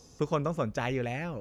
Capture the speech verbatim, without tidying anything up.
ทุกคนต้องสนใจอยู่แล้ว